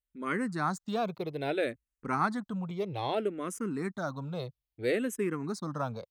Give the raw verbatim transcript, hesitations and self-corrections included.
மழை ஜாஸ்தியா இருக்கறதுனால ப்ராஜெக்ட் முடிய நாலு மாசம் லேட் ஆகும்னு வேலை செய்றவங்க சொல்றாங்க.